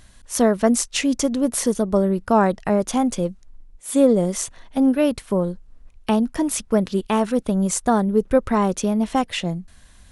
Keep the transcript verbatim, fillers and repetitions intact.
Servants treated with suitable regard are attentive, zealous, and grateful, and consequently everything is done with propriety and affection.